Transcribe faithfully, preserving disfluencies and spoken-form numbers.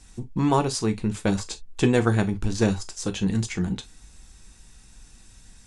modestly confessed to never having possessed such an instrument.